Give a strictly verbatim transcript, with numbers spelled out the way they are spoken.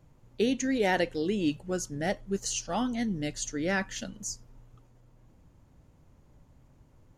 Adriatic League was met with strong and mixed reactions.